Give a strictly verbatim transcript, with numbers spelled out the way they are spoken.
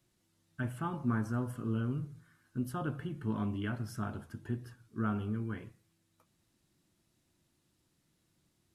I found myself alone and saw the people on the other side of the pit running away.